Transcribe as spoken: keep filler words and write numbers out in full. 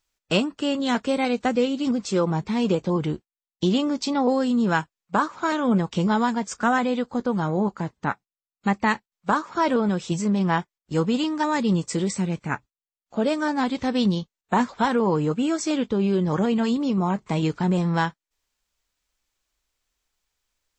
円形に開けられた出入り口をまたいで通る。入り口の覆いには、バッファローの毛皮が使われることが多かった。また、バッファローのひづめが呼び鈴代わりに吊るされた。これが鳴るたびに、バッファローを呼び寄せるという呪いの意味もあった床面は、